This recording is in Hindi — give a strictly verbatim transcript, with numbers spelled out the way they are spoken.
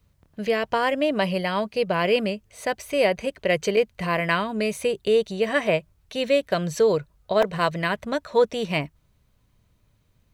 व्यापार में महिलाओं के बारे में सबसे अधिक प्रचलित धारणाओं में से एक यह है कि वे कमजोर और भावनात्मक होती हैं।